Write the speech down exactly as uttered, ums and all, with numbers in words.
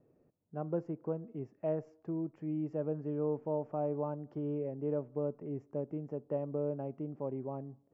Number sequence is S two three seven zero four five one K and date of birth is thirteen September nineteen forty one.